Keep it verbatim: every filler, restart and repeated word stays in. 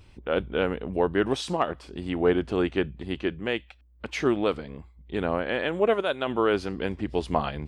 I, I mean, Warbeard was smart. He waited till he could he could make a true living, you know, and, and whatever that number is in, in people's mind.